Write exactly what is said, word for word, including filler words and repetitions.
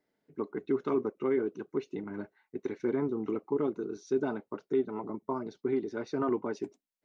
Advokaat juht Albert Royo ütleb Postimehele, et referendum tuleb korraldada, sest seda need parteid oma kampaanias põhilise asjana lubasid.